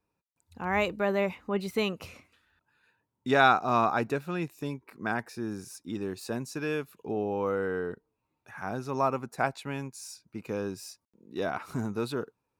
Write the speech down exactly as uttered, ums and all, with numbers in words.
All right, brother. What'd you think? Yeah, uh, I definitely think Max is either sensitive or has a lot of attachments because, yeah, those are